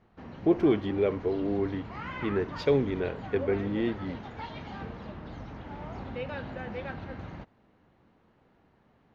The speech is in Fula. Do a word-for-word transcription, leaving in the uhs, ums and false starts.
hotoji lamba woli ina cawndina e bangeji